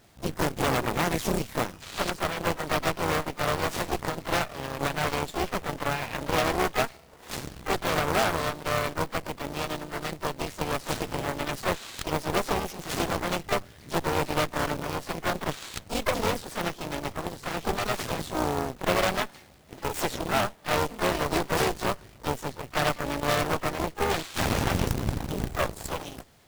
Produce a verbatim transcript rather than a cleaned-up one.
y contra la mamá de su hija. Estamos hablando del contraataque de Nicaragua contra eh, la nave de su hija, contra Andrea Ruta, que colaboraron Andrea Ruta, que también en un momento dice la suerte que lo amenazó. Y los dos se dicen, si sigo con esto, yo te voy a tirar todos los medios en contra. Y también Susana Jiménez, porque Susana Jiménez en su programa se sumó a esto, lo dio por hecho, que se estaba poniendo a la boca en el estudio. Entonces,